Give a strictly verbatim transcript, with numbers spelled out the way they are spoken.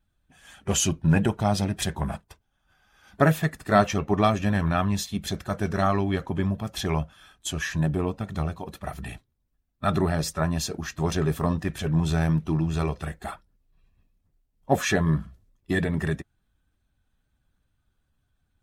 Dosud nedokázali překonat. Prefekt kráčel po dlážděném náměstí před katedrálou, jako by mu patřilo, což nebylo tak daleko od pravdy. Na druhé straně se už tvořily fronty před muzeem Toulouse-Lautreka. Ovšem, jeden kritik